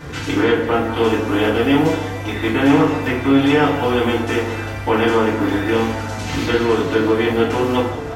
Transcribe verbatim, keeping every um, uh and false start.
y ver cuánto disponibilidad tenemos, y si tenemos disponibilidad, obviamente ponerlo a disposición del, del gobierno de turno